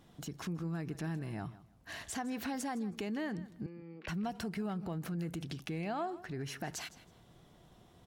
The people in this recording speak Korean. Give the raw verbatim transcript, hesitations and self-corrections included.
이제 궁금하기도 하네요. 삼이팔사님께는 음, 단마토 교환권 보내드릴게요. 그리고 휴가차